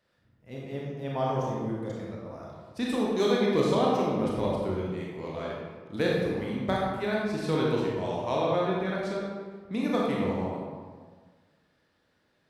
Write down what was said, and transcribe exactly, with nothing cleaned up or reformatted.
Ei, ei, ei mahdollisesti niinku ykköskenttä pelaaja. Sitten sun jotenkin toi Sancho mun mielestä pelasi tyylin niinku jollain left wingbackinä, siis se oli tosi alhaalla välin tiedäksä. Minkä takia ne on?